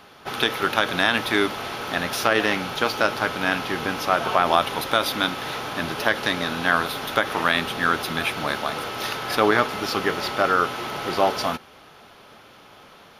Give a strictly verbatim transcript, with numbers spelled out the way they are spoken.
particular type of nanotube and exciting just that type of nanotube inside the biological specimen and detecting in a narrow spectral range near its emission wavelength. So we hope that this will give us better results on